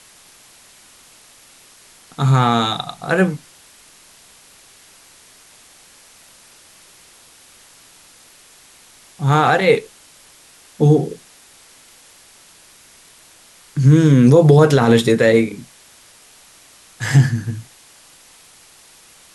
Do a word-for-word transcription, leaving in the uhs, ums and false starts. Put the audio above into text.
हाँ अरे, हाँ अरे वो, हम्म वो बहुत लालच देता है।